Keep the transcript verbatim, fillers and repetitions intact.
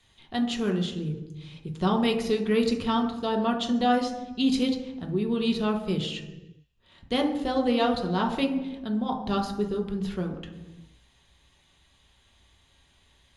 And churlishly, if thou make so great account of thy merchandise, eat it, and we will eat our fish. Then fell they out a-laughing, and mocked us with open throat.